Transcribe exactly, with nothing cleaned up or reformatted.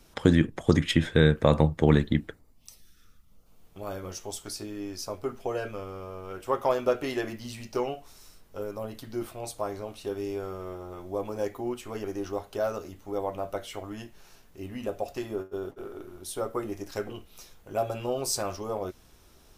produ- productif, euh, pardon, pour l'équipe. Ouais, bah, je pense que c'est c'est un peu le problème. Euh, tu vois, quand Mbappé il avait dix-huit ans, euh, dans l'équipe de France par exemple, il y avait, euh, ou à Monaco, tu vois, il y avait des joueurs cadres, ils pouvaient avoir de l'impact sur lui. Et lui, il apportait euh, euh, ce à quoi il était très bon. Là maintenant, c'est un joueur